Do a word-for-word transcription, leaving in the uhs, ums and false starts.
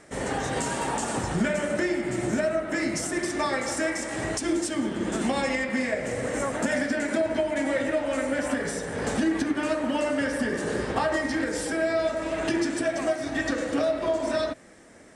Letter B, letter B, six nine six two two, my N B A. Ladies and gentlemen, don't go anywhere. You don't want to miss this. You do not want to miss this. I need you to sit down, get your text message, get your blood flows out.